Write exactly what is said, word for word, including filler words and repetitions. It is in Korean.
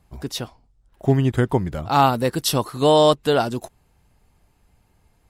그쵸. 고민이 될 겁니다. 아, 네, 그쵸. 그것들 아주 고...